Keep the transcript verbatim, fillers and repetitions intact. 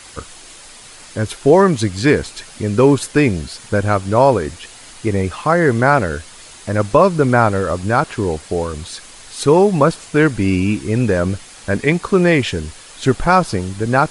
As forms exist in those things that have knowledge in a higher manner and above the manner of natural forms, so must there be in them an inclination surpassing the natural